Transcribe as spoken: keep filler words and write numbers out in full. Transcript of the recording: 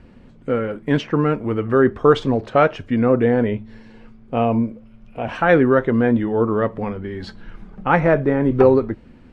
uh, instrument with a very personal touch. If you know Danny, um, I highly recommend you order up one of these. I had Danny build it